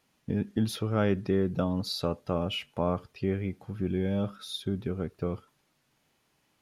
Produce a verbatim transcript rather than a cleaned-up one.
Il sera aidé dans sa tâche par Thierry Couvillère, sous-directeur.